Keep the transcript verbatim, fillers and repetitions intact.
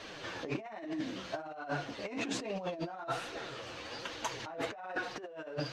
again, uh, interestingly enough, I've got uh,